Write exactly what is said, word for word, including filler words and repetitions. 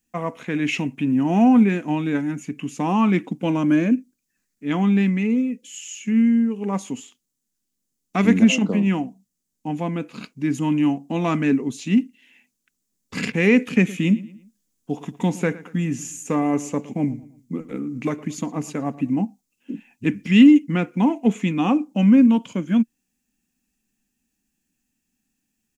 Après les champignons, les- on les rince et tout ça, on les coupe en lamelles et on les met sur la sauce. Avec les D'accord. champignons, on va mettre des oignons en lamelles aussi, très très fines, pour que quand ça cuise, ça, ça prend euh, de la cuisson assez rapidement. Et puis maintenant, au final, on met notre viande.